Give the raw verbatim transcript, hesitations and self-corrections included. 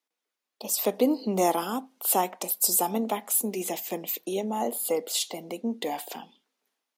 Das verbindende Rad zeigt das Zusammenwachsen dieser fünf ehemals selbstständigen Dörfer.